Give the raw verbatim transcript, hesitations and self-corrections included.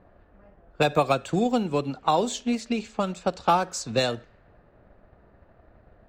Reparaturen wurden ausschließlich von Vertragswerken